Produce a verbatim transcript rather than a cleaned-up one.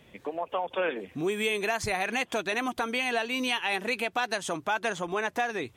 ¿Y cómo están ustedes? Muy bien, gracias. Ernesto, tenemos también en la línea a Enrique Patterson. Patterson, buenas tardes.